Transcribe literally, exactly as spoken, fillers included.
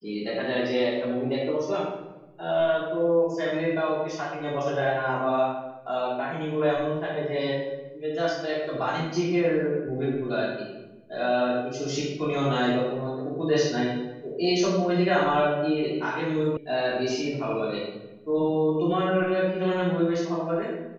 যে দেখা যায় যে একটা মুভি দেখতে বসলাম, আহ তো ফ্যামিলির কাউকে সাথে নিয়ে বসা যায় না, বা আহ কাহিনীগুলো এমন থাকে যে জাস্ট একটা বাণিজ্যিকের মুভি গুলো আর কি। আহ কিছু শিক্ষণীয় নাই বা কোনো একটা উপদেশ নাই। তো এইসব মুভি থেকে আমার আর কি আগের মুভি বেশি ভালো লাগে। তো তোমার কি ধরনের মুভি বেশি ভালো লাগে?